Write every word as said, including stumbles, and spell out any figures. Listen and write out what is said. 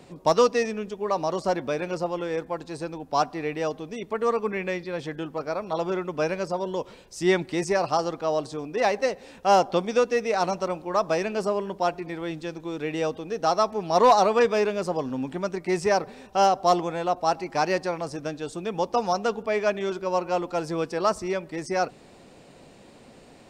పదో తేదీ నుంచి కూడా మరోసారి బహిరంగ సభలు ఏర్పాటు చేసేందుకు పార్టీ రెడీ అవుతుంది. ఇప్పటి వరకు నిర్ణయించిన షెడ్యూల్ ప్రకారం నలభై రెండు బహిరంగ సభల్లో సీఎం కేసీఆర్ హాజరు కావాల్సి ఉంది. అయితే తొమ్మిదో తేదీ అనంతరం కూడా బహిరంగ సభలను పార్టీ నిర్వహించేందుకు రెడీ అవుతుంది. దాదాపు మరో అరవై బహిరంగ సభలను ముఖ్యమంత్రి కేసీఆర్ పాల్గొనేలా పార్టీ కార్యాచరణ సిద్ధం చేస్తుంది. మొత్తం వందకు పైగా నియోజకవర్గాలు కలిసి వచ్చేలా సీఎం కేసీఆర్